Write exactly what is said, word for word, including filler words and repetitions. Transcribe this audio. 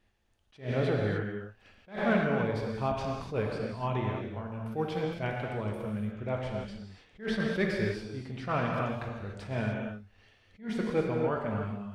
Janos are here. Background noise and pops and clicks in audio are an unfortunate fact of life for many productions. Here's some fixes you can try in Final Cut Pro ten. Here's the clip I'm working on.